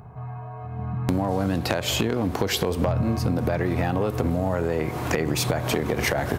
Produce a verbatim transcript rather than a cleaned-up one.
The more women test you and push those buttons, and the better you handle it, the more they, they respect you and get attracted